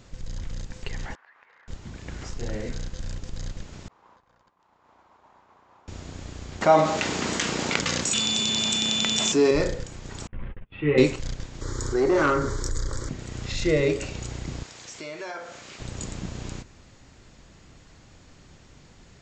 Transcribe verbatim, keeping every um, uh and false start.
Camera. Stay. Come. Sit. Shake. Lay down. Shake. Stand up.